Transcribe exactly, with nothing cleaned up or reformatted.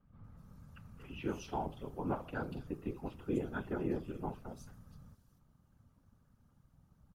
Plusieurs centres remarquables ont été construits à l'intérieur de l'enceinte.